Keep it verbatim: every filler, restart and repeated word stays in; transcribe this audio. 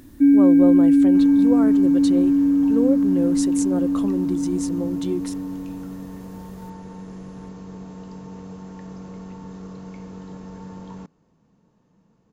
Well, well, my friend, you are at liberty. Lord knows it's not a common disease among dukes.